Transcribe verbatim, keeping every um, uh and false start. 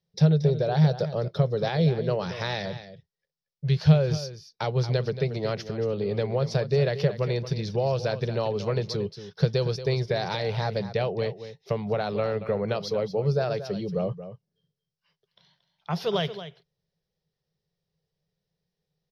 ton of things that I had to uncover that I didn't even know I had because I was never thinking entrepreneurially. And then once I did, I kept running into these walls that I didn't know I was running into because there was things that I haven't dealt with from what I learned growing up. So like, what was that like for you, bro? I feel like